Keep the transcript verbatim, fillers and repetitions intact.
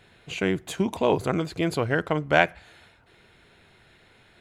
Shave too close under the skin so hair comes back.